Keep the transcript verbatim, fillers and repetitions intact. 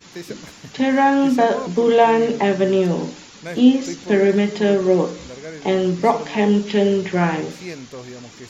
Terang Bulan Avenue, East Perimeter Road, and Brockhampton Drive.